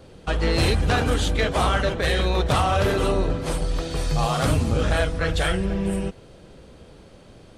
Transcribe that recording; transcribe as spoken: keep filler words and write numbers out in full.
आज एक धनुष के बाण पे उतार लो, आरंभ है प्रचंड।